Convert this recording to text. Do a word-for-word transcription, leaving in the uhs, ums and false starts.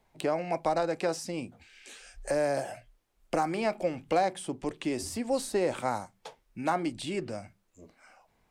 que é uma parada que, assim, é, para mim é complexo, porque se você errar na medida,